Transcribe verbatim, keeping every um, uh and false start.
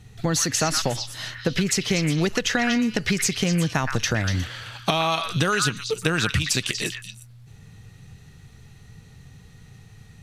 more successful? The Pizza King with the train, the Pizza King without the train? Uh, there is a there is a Pizza King.